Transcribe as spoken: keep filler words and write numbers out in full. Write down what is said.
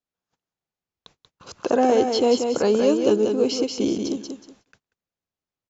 вторая часть проезда на велосипеде